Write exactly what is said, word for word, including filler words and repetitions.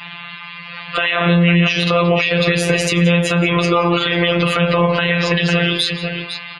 Заявленное преимущество общей ответственности является одним из главных элементов этого проекта резолюции.